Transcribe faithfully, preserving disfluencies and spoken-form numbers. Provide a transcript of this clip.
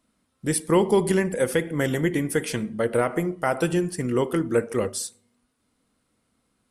This procoagulant effect may limit infection by trapping pathogens in local blood clots.